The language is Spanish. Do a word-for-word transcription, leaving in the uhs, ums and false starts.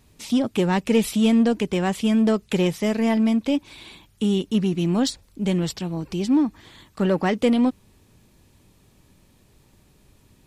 que va creciendo, que te va haciendo crecer realmente y, y vivimos de nuestro bautismo. Con lo cual tenemos